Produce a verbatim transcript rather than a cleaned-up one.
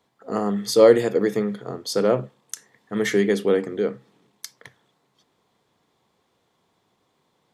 Um, so I already have everything um, set up. I'm going to show you guys what I can do.